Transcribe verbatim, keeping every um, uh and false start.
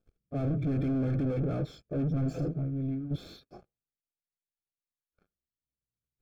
or creating multiple graphs. For example, I will use